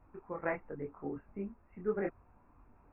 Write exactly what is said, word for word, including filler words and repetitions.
più corretta dei costi si dovrebbe